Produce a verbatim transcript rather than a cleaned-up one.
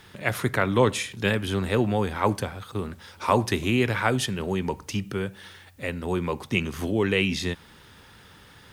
Africa Lodge, daar hebben ze zo'n heel mooi houten, houten herenhuis. En dan hoor je hem ook typen en hoor je hem ook dingen voorlezen.